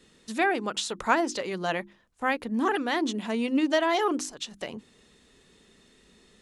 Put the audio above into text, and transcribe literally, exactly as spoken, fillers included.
I was very much surprised at your letter, for I could not imagine how you knew that I owned such a thing.